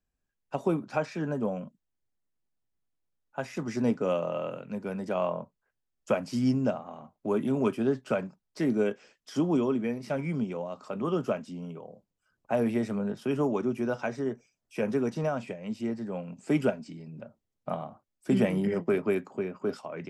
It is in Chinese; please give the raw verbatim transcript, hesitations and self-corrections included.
它会它是那种它是不是那个那个那叫转基因的啊？我因为我觉得转这个植物油里边，像玉米油啊，很多都是转基因油，还有一些什么的，所以说我就觉得还是选这个尽量选一些这种非转基因的啊，非转基因的嗯。会会会会好一点。